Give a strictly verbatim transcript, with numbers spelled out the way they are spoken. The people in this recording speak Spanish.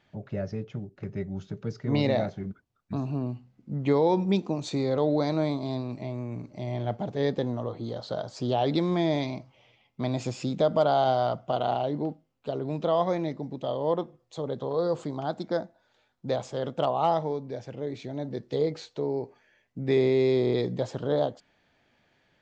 o qué has hecho que te guste, pues que vos digas, Mira, soy bueno en esto? ujú, yo me considero bueno en, en- en- en la parte de tecnología. O sea, si alguien me, me necesita para, para algo, que algún trabajo en el computador, sobre todo de ofimática, de hacer trabajos, de hacer revisiones de texto, de, de hacer redacción